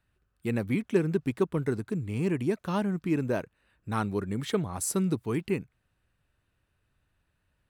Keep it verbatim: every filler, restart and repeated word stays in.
என்ன வீட்ல இருந்து பிக்கப் பண்றதுக்கு நேரடியா கார் அனுப்பியிருந்தார், நான் ஒரு நிமிஷம் அசந்து போயிட்டேன்.